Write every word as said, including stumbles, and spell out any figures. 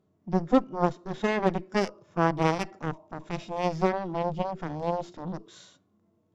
The group was also ridiculed for their lack of professionalism, ranging from names to looks.